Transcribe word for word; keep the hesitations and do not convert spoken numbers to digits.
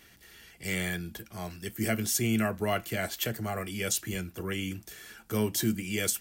And um, if you haven't seen our broadcast, check them out on E S P N three. Go to the E S